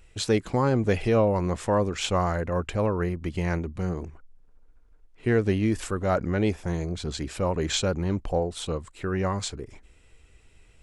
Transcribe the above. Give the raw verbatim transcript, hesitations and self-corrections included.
As they climbed the hill on the farther side, artillery began to boom. Here the youth forgot many things as he felt a sudden impulse of curiosity.